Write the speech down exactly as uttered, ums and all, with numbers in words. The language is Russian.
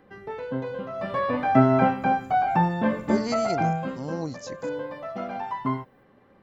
Балерина мультик.